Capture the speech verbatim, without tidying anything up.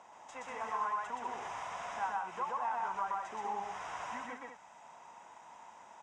See if you have the right tool. Now, if you don't have the right tool, you can get